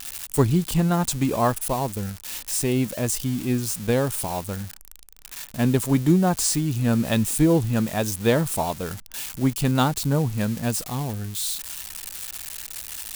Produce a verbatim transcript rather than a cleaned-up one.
For he cannot be our Father, save as he is their Father. And if we do not see him and feel him as their Father, we cannot know him as ours.